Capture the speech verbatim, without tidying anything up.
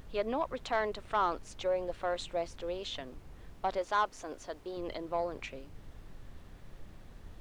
He had not returned to France during the First Restoration, but his absence had been involuntary.